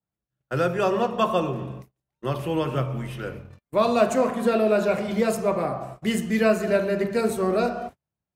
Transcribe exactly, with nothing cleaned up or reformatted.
Hele bir anlat bakalım. Nasıl olacak bu işler? Vallahi çok güzel olacak İlyas Baba. Biz biraz ilerledikten sonra